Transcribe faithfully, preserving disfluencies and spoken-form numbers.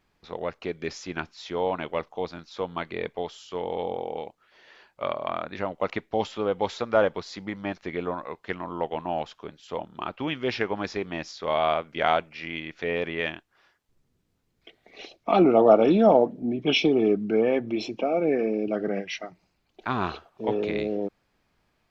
so, qualche destinazione, qualcosa insomma che posso, eh, diciamo, qualche posto dove posso andare, possibilmente che, lo- che non lo conosco, insomma. Tu invece come sei messo a viaggi, ferie? Allora, guarda, io mi piacerebbe visitare la Grecia. Ah, ok.